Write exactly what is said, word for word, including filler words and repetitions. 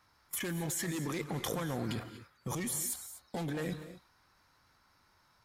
Actuellement célébré en trois langues: russe, anglais,